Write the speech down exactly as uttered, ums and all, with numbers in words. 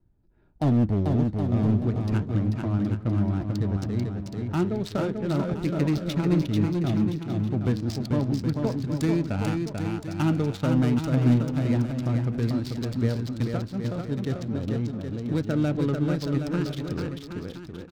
on board um, with tackling crime and criminal activity, and also, you know, I think it is challenging um, for business as well. We've got to do that, and also maintain the appetite for businesses to be able to conduct themselves legitimately with a level of risk attached to it.